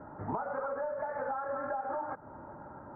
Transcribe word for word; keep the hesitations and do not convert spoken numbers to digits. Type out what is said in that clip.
मध्य प्रदेश का किसान भी जागरूक